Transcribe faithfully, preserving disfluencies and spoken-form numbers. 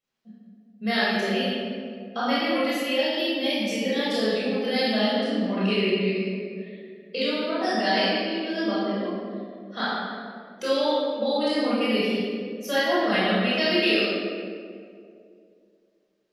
मैं आगे चली और मैंने नोटिस किया कि मैं जितना चल रही हूँ उतना एक गाय मुझे मुड़ के देख रही है। It was not a guy, may be it was a buffalo. हाँ, तो वो मुझे मुड़ के देखी। सो I thought why not make a video.